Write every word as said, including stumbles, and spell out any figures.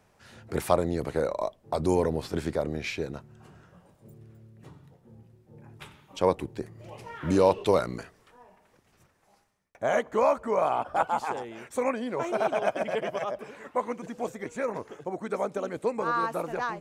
per fare mio, perché adoro mostrificarmi in scena. Ciao a tutti, B otto M. Ecco qua! Chi sei? Sono Nino! Ah, Nino. Ma con tutti i posti che c'erano, proprio qui davanti alla mia tomba, devo darvi appunto.